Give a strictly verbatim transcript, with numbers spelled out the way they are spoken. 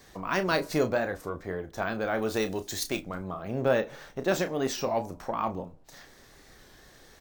I might feel better for a period of time that I was able to speak my mind, but it doesn't really solve the problem.